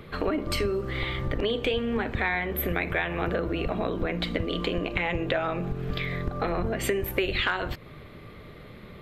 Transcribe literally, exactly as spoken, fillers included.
Went to the meeting. My parents and my grandmother, we all went to the meeting, and um, uh, since they have